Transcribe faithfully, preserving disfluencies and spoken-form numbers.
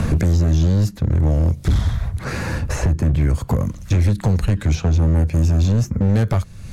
paysagiste, mais bon, pff, c'était dur, quoi. J'ai vite compris que je serais jamais paysagiste, mais par